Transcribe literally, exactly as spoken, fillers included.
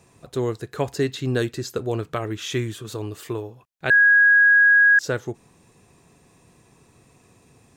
At the door of the cottage, he noticed that one of Barry's shoes was on the floor, and several